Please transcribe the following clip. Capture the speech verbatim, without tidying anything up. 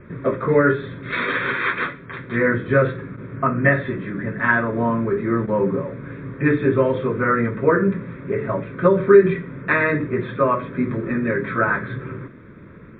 Of course, there's just a message you can add along with your logo. This is also very important. It helps pilferage, and it stops people in their tracks